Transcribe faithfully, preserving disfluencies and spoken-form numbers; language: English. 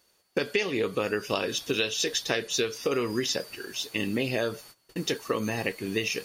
Papilio butterflies possess six types of photoreceptors and may have pentachromatic vision.